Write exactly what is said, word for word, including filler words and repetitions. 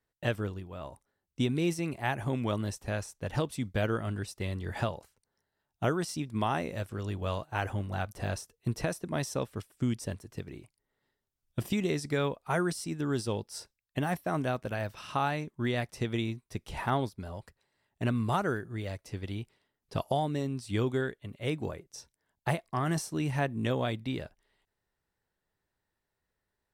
Everlywell, the amazing at-home wellness test that helps you better understand your health. I received my Everlywell at-home lab test and tested myself for food sensitivity. A few days ago, I received the results, and I found out that I have high reactivity to cow's milk and a moderate reactivity to almonds, yogurt, and egg whites. I honestly had no idea.